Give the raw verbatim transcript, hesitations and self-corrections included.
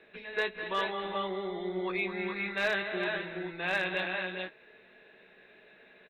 استكبروا إنا كنا لك